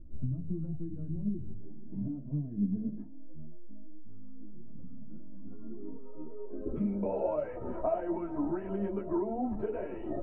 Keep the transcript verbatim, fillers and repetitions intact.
Not to rattle your nails. Not only to do it. Boy, I was really in the groove today.